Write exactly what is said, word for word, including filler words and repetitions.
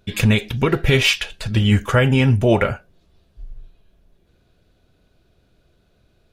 They connect Budapest to the Ukrainian border.